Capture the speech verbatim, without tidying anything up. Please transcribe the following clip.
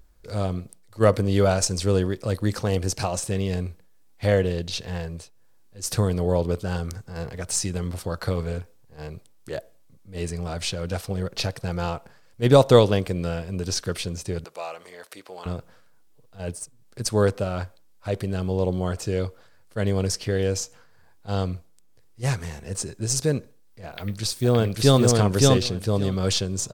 um, grew up in the U S and has really re- like reclaimed his Palestinian heritage and is touring the world with them. And I got to see them before COVID, and yeah, amazing live show. Definitely check them out. Maybe I'll throw a link in the in the descriptions too at the bottom here if people want to. Uh, it's it's worth uh, hyping them a little more too for anyone who's curious. Um, yeah, man, it's this has been. Yeah, I'm just feeling just feeling, feeling this conversation, feeling, feeling, feeling the emotions.